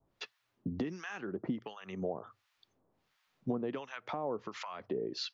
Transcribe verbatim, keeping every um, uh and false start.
didn't matter to people anymore when they don't have power for five days.